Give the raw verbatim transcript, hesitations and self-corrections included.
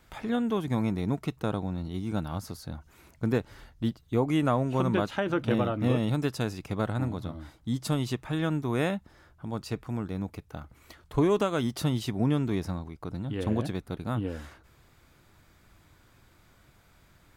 팔 년도경에 내놓겠다라고는 얘기가 나왔었어요. 근데 리, 여기 나온 거는 현대차에서 맞, 개발하는 네, 거? 네, 현대차에서 개발을 하는 음, 거죠. 음. 이천이십팔 년도에 한번 제품을 내놓겠다. 도요타가 이천이십오 년도 예상하고 있거든요. 예. 전고체 배터리가. 예.